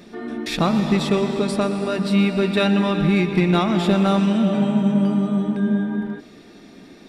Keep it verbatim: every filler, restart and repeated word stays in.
शांति शोक सर्व जीव जन्म भीति नाशनम